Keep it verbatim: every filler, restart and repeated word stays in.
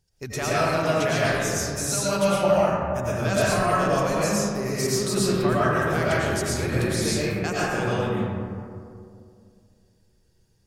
Italian leather jackets, and so much more. And the best part about Wins, the exclusive partner manufacturers committed to safe, ethical living.